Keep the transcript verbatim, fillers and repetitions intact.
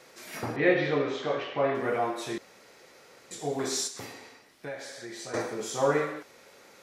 The edges on the Scottish plain bread aren't too. It's always best to be safe than sorry.